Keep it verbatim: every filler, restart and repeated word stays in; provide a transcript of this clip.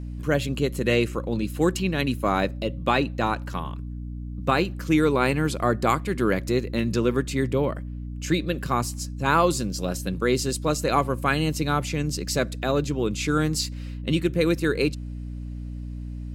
Impression kit today for only fourteen ninety-five dollars at Byte dot com. Byte clear aligners are doctor-directed and delivered to your door. Treatment costs thousands less than braces, plus they offer financing options, accept eligible insurance, and you could pay with your H...